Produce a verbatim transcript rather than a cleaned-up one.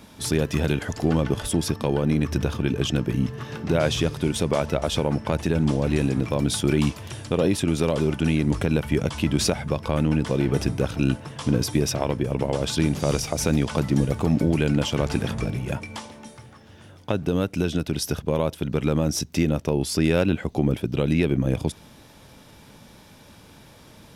توصياتها للحكومة بخصوص قوانين التدخل الأجنبي. داعش يقتل سبعة عشر مقاتلا مواليا للنظام السوري. رئيس الوزراء الأردني المكلف يؤكد سحب قانون ضريبة الدخل. من اس بي اس عربي أربعة وعشرين فارس حسن يقدم لكم أولى النشرات الإخبارية. قدمت لجنة الاستخبارات في البرلمان ستين توصية للحكومة الفيدرالية بما يخص